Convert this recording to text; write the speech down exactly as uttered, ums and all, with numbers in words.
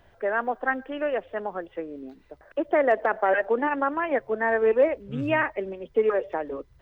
Quedamos tranquilos y hacemos el seguimiento. Esta es la etapa de acunar mamá y acunar bebé vía el Ministerio de Salud.